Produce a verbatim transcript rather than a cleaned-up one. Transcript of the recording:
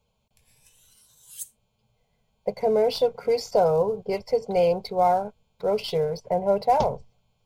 The commercial Crusoe gives his name to our brochures and hotels.